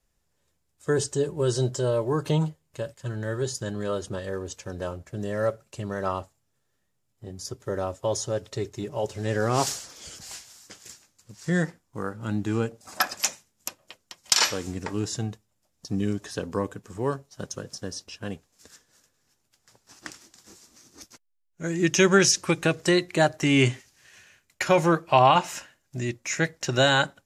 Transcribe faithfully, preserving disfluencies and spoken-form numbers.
First it wasn't uh, working, got kind of nervous, then realized my air was turned down. Turned the air up, came right off, and slipped right off. Also had to take the alternator off up here, or undo it so I can get it loosened. It's new because I broke it before, so that's why it's nice and shiny. Alright YouTubers, quick update. Got the cover off. The trick to that